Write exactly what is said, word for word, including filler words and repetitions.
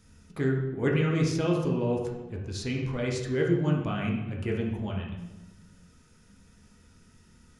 ordinarily sells the loaf at the same price to everyone buying a given quantity.